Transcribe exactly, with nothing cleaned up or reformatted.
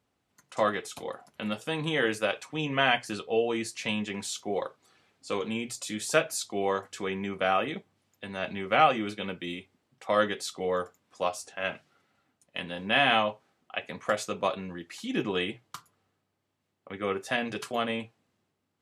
target score. And the thing here is that tween max is always changing score. So it needs to set score to a new value, and that new value is going to be target score plus ten. And then now I can press the button repeatedly. We go to ten to twenty,